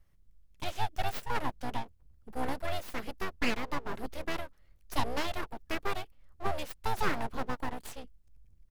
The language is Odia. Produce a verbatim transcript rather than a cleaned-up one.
ଏହି ଦୃଶ୍ୟ ଋତୁରେ ଗୁଳୁଗୁଳି ସହିତ ପାରଦ ବଢ଼ୁଥିବାରୁ ଚେନ୍ନାଇର ଉତ୍ତାପରେ ମୁଁ ନିସ୍ତେଜ ଅନୁଭବ କରୁଛି।